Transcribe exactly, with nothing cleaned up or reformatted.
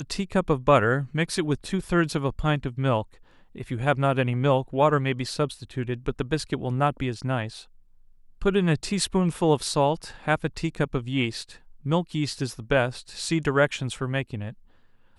a teacup of butter, mix it with two-thirds of a pint of milk. If you have not any milk, water may be substituted, but the biscuit will not be as nice. Put in a teaspoonful of salt, half a teacup of yeast. Milk yeast is the best. See directions for making it.